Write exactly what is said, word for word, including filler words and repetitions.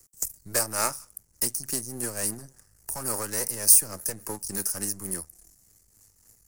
Bernard, équipier d'Indurain, prend le relais et assure un tempo qui neutralise Bugno.